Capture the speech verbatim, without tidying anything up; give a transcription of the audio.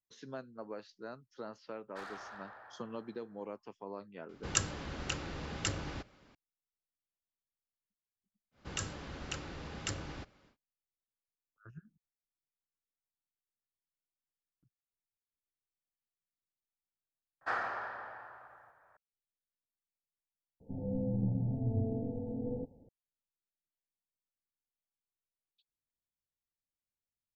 Osimhen'le başlayan transfer dalgasına. Sonra bir de Morata falan geldi. Hı hı.